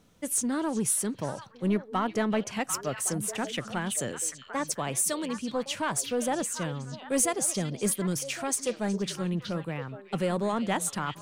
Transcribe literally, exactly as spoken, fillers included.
It's not always simple when you're bogged down by textbooks and structure classes. That's why so many people trust Rosetta Stone. Rosetta Stone is the most trusted language learning program, available on desktop